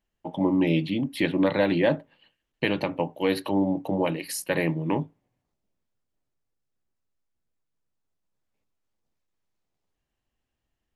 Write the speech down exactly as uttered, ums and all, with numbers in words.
como en Medellín, sí es una realidad, pero tampoco es como, como al extremo, ¿no?